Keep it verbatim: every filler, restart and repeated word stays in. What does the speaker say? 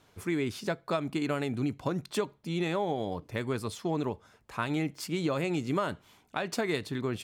프리웨이 시작과 함께 일어나니 눈이 번쩍 띄네요. 대구에서 수원으로 당일치기 여행이지만 알차게 즐거운